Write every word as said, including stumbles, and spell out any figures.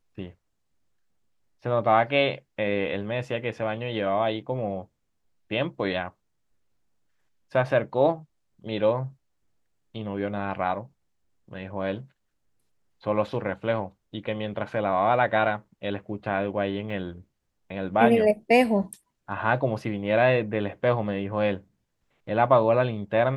Sí. Se notaba que eh, él me decía que ese baño llevaba ahí como tiempo ya. Se acercó, miró y no vio nada raro, me dijo él, solo su reflejo. Y que mientras se lavaba la cara, él escuchaba algo ahí en el, en el En el baño. espejo. Ajá, como si viniera de- del espejo, me dijo él. Él apagó la linterna